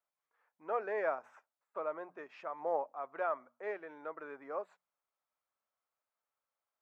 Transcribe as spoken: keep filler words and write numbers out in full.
No leas solamente llamó a Abraham él en el nombre de Dios,